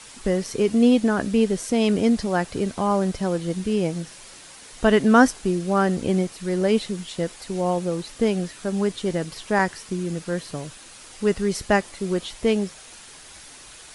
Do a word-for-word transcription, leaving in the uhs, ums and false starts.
it need not be the same intellect in all intelligent beings, but it must be one in its relationship to all those things from which it abstracts the universal, with respect to which things